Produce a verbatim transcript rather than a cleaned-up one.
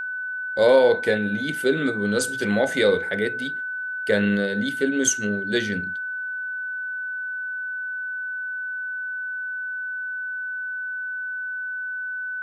اه كان ليه فيلم بمناسبة المافيا والحاجات دي. كان ليه فيلم اسمه ليجند.